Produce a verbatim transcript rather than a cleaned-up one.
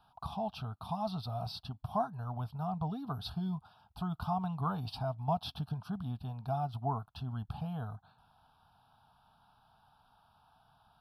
culture causes us to partner with non-believers who, through common grace, have much to contribute in God's work to repair